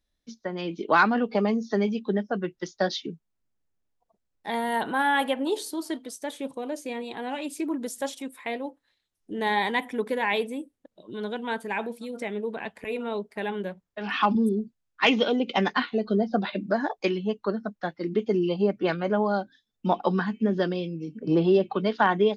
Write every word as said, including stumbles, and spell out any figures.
السنة دي، وعملوا كمان السنة دي كنافة بالبيستاشيو. آه ما عجبنيش صوص البيستاشيو خالص، يعني انا رأيي سيبوا البيستاشيو في حاله، ن- ناكله كده عادي من غير ما تلعبوا فيه وتعملوه بقى كريمة والكلام ده. ارحموه. عايزة اقول لك انا احلى كنافة بحبها اللي هي الكنافة بتاعت البيت اللي هي بيعملها م- امهاتنا زمان، دي اللي هي كنافة عادية